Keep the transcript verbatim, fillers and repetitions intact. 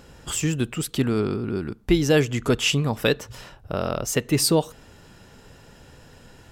versus de tout ce qui est le, le, le paysage du coaching en fait, euh, cet essor